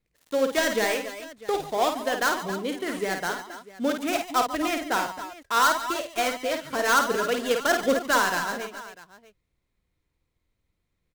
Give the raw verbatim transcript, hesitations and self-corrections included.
سوچا جائے تو خوف زدہ ہونے سے زیادہ مجھے اپنے ساتھ آپ کے ایسے خراب رویے پر غصہ آ رہا ہے۔